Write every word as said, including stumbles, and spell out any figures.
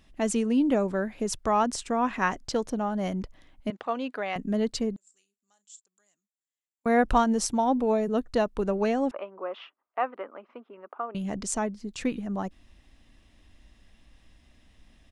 As he leaned over, his broad straw hat tilted on end, and Pony Grant meditatively munched the brim. Whereupon the small boy looked up with a wail of anguish, evidently thinking the pony had decided to treat him like